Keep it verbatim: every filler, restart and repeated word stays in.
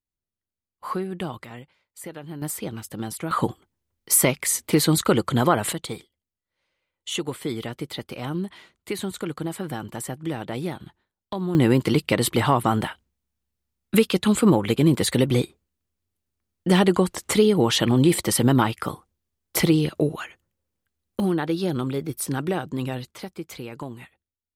Sju dagar sedan hennes senaste menstruation. Sex tills hon skulle kunna vara fertil. tjugofyra till trettioen tills hon skulle kunna förvänta sig att blöda igen, om hon nu inte lyckades bli havande. Vilket hon förmodligen inte skulle bli. Det hade gått tre år sedan hon gifte sig med Michael. Tre år. Och hon hade genomlidit sina blödningar trettiotre gånger.